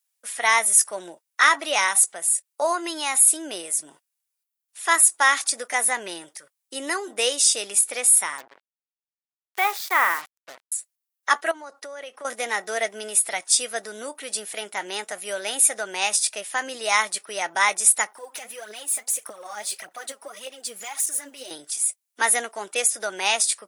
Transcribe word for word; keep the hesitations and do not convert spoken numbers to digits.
Frases como, abre aspas, homem é assim mesmo. Faz parte do casamento, e não deixe ele estressado. Fecha aspas. A promotora e coordenadora administrativa do Núcleo de Enfrentamento à Violência Doméstica e Familiar de Cuiabá destacou que a violência psicológica pode ocorrer em diversos ambientes, mas é no contexto doméstico